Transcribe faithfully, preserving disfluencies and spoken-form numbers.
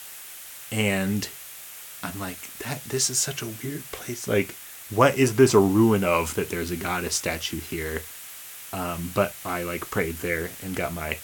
And I'm like, that this is such a weird place. Like, what is this a ruin of that there's a goddess statue here? Um, but I like prayed there and got my